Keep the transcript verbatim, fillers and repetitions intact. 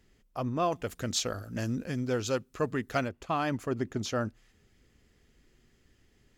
amount of concern, and, and there's an appropriate kind of time for the concern.